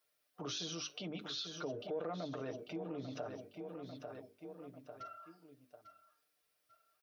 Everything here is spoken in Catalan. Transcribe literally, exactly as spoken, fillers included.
Processos químics que ocorren amb reactiu limitant.